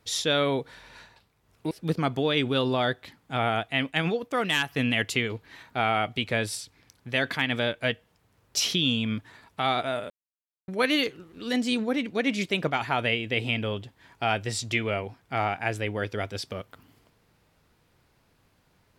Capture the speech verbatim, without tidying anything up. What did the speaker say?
So with my boy Will Lark, uh, and, and we'll throw Nath in there too, uh, because they're kind of a, a team. Uh, what did Lindsay? What did what did you think about how they they handled uh, this duo uh, as they were throughout this book?